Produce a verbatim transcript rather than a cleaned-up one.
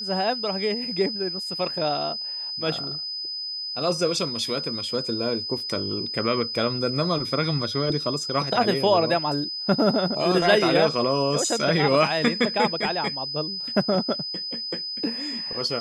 زهقان بروح جاي جايب لي نص فرخه مشوي. ما- انا قصدي يا باشا المشويات المشويات اللي هي الكفته الكباب الكلام ده، انما الفراخ المشويه دي خلاص راحت بتاعت عليها الفقرا دي يا دلوقتي. معلم. اه اللي راحت زيي عليها ها. يا باشا خلاص، انت كعبك ايوه. عالي، انت كعبك عالي يا عم عبد الله. يا باشا